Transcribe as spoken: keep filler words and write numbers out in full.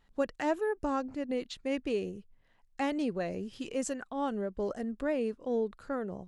Whatever Bogdanich may be, anyway, he is an honorable and brave old colonel.